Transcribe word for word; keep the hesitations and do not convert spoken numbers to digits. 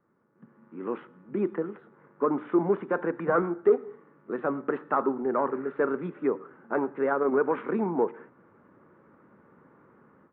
Y los Beatles, con su música trepidante, les han prestado un enorme servicio, han creado nuevos ritmos